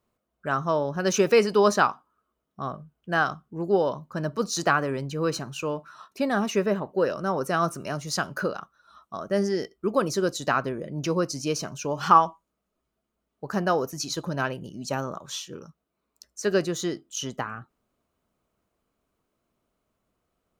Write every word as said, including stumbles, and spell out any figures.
然后他的学费是多少？哦，那如果可能不直达的人就会想说，天哪，他学费好贵哦，那我这样要怎么样去上课啊？哦，但是如果你是个直达的人，你就会直接想说，好，我看到我自己是昆达里尼瑜伽的老师了，这个就是直达。